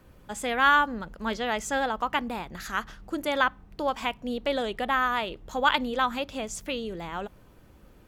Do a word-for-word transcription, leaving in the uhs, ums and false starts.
เซรั่มมอยเจอไรเซอร์แล้วก็กันแดดนะคะคุณจะรับตัวแพ็คนี้ไปเลยก็ได้เพราะว่าอันนี้เราให้เทสฟรีอยู่แล้ว